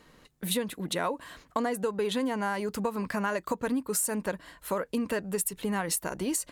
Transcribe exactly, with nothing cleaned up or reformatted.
wziąć udział. Ona jest do obejrzenia na YouTube'owym kanale Copernicus Center for Interdisciplinary Studies